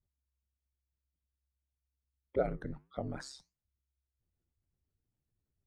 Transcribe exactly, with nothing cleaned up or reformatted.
Claro que no, jamás.